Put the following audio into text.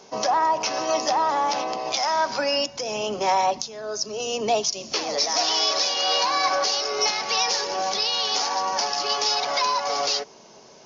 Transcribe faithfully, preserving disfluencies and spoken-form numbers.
If I could lie, everything that kills me makes me feel alive.